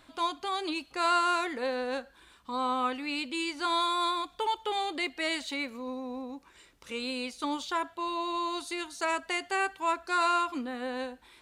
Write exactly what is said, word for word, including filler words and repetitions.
tonton Nicole, en lui disant « Tonton, dépêchez-vous », prit son chapeau sur sa tête à trois cornes,